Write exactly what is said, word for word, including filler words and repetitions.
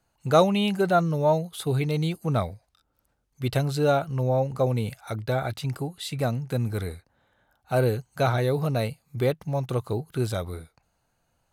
गावनि गोदान न'आव सौहैनायनि उनाव, बिथांजोआ न'आव गावनि आगदा आथिंखौ सिगां दोनगोरो आरो गाहायाव होनाय वेद मन्त्रखौ रोजाबो।